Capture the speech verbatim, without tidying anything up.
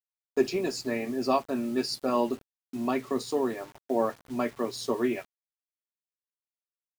The genus name is often misspelled Microsorium or Microsorium.